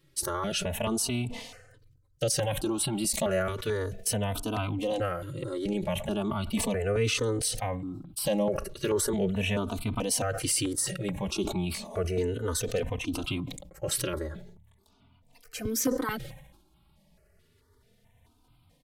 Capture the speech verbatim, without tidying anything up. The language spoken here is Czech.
stáž ve Francii. Ta cena, kterou jsem získal já, to je cena, která je udělená jiným partnerem I T for Innovations a cenou, kterou jsem obdržel, tak je padesát tisíc výpočetních hodin na superpočítači v Ostravě. K čemu se právě?